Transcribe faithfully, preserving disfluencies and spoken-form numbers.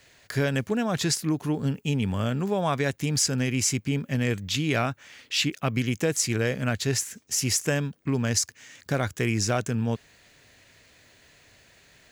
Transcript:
Că ne punem acest lucru în inimă, nu vom avea timp să ne risipim energia și abilitățile în acest sistem lumesc caracterizat în mod